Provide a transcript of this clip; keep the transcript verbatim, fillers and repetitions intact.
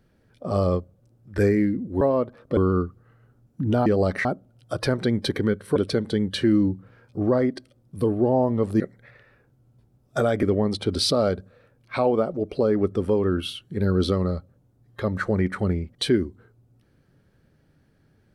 Uh, they were, but were not the election, attempting to commit fraud, attempting to right the wrong of the, and I get the ones to decide how that will play with the voters in Arizona come twenty twenty-two.